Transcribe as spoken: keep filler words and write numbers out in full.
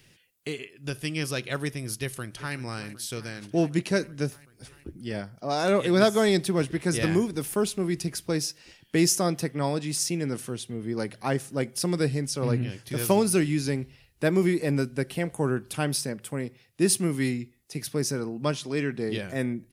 it, the thing is, like, everything's different timelines. So then, well, because the yeah, I don't it without was, going into too much because yeah. the movie, the first movie takes place based on technology seen in the first movie. Like I like some of the hints are like, mm-hmm. like the phones they're using. That movie and the the camcorder timestamp twenty. This movie takes place at a much later date, yeah. and